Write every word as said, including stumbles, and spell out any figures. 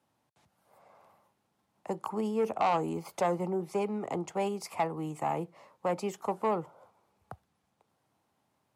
Y gwir oedd doedden nhw ddim yn dweud celwyddau wedi'r cwbl.